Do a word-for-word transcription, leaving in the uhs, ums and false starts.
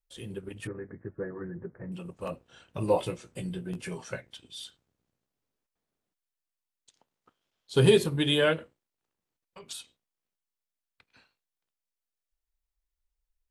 individually, because they really dependent upon a lot of individual factors. So here's a video. Oops.